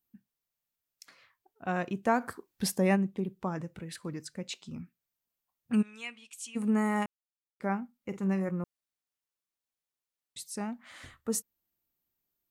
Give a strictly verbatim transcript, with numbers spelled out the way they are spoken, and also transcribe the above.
И так постоянно перепады происходят, скачки. Необъективная это, наверное,